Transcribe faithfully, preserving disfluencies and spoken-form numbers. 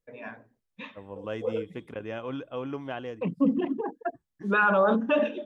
يعني. طب والله دي فكره، دي اقول اقول لامي عليها دي. لا انا قلت